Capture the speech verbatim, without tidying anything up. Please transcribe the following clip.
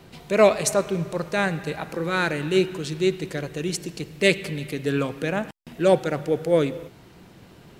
Però è stato importante approvare le cosiddette caratteristiche tecniche dell'opera. L'opera può poi